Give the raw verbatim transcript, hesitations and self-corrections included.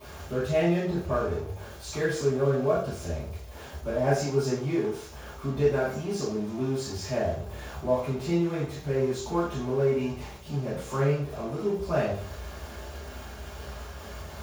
D'Artagnan departed, scarcely knowing what to think, but as he was a youth who did not easily lose his head, while continuing to pay his court to Milady, he had framed a little plan